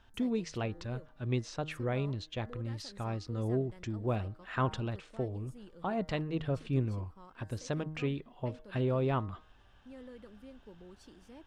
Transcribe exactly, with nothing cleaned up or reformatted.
Two weeks later, amid such rain as Japanese skies know all too well how to let fall, I attended her funeral at the cemetery of Aoyama.